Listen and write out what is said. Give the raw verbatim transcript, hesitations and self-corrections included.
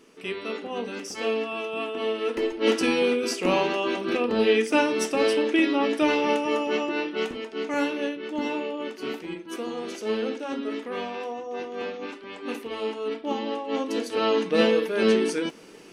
Keep the Polish stuck. The two strong companies and stocks will be knocked down. Breakwater feeds the soil and the crop. The flood waters drown the veggies in